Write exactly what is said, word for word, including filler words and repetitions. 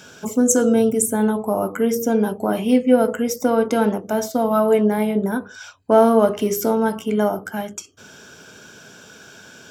mafunzo mengi sana kwa Wakristo, na kwa hivyo Wakristo wote wanapaswa wawe nayo na wawe wakisoma kila wakati.